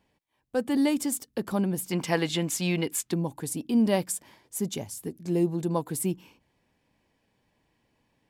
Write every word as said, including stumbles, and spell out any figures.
But the latest Economist Intelligence Unit's Democracy Index suggests that global democracy